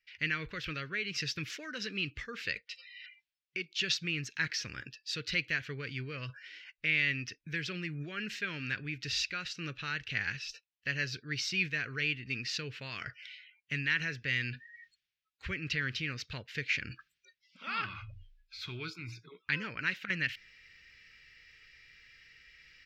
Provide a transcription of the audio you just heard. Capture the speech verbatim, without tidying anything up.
And now, of course, with our rating system, four doesn't mean perfect. It just means excellent. So take that for what you will. And there's only one film that we've discussed on the podcast that has received that rating so far, and that has been Quentin Tarantino's Pulp Fiction. Ah, so wasn't... I know, and I find that...